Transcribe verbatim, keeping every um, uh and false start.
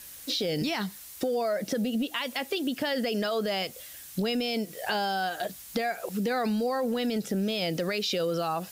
Yeah. For to be, be I, I think because they know that women, uh, there there are more women to men. The ratio is off.